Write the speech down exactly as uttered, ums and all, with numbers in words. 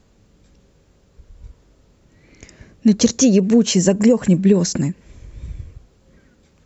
начерти ебучий заглохни блесны